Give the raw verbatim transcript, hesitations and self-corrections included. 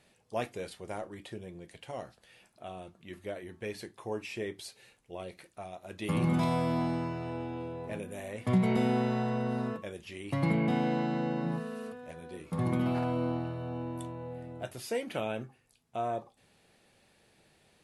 like this without retuning the guitar. Uh, you've got your basic chord shapes like uh, a D and an A and a G and a D. At the same time, uh,